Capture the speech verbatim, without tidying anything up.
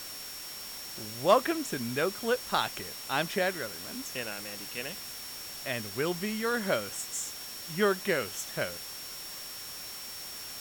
Welcome to No Clip Pocket. I'm Chad Ruthermond. And I'm Andy Kinnick. And we'll be your hosts. Your ghost host.